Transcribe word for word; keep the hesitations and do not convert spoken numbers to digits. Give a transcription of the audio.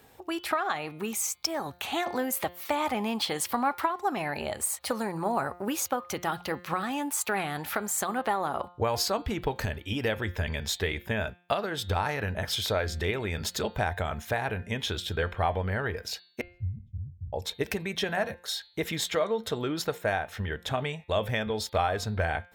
We try, we still can't lose the fat and inches from our problem areas. To learn more, we spoke to Doctor Brian Strand from Sono Bello. Well, some people can eat everything and stay thin. Others diet and exercise daily and still pack on fat and inches to their problem areas. It can be genetics. If you struggle to lose the fat from your tummy, love handles, thighs, and back,